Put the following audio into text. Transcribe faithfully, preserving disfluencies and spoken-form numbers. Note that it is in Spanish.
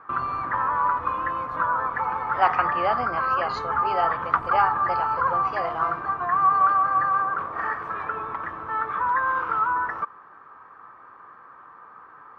La cantidad de energía absorbida dependerá de la frecuencia de la onda.